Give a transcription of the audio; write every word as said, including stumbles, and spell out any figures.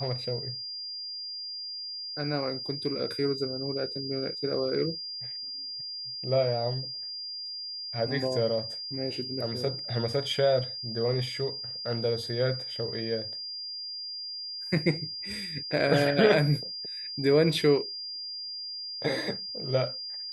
محمد شوقي. أنا وإن كنت الأخير زمانه لا أتم ويأتي الأوائل. لا يا عم، هذه الله. اختيارات: ماشي اديني اختيارات. همسات همسات شعر، ديوان الشوق، أندلسيات، شوقيات. آه، ديوان شو. لا،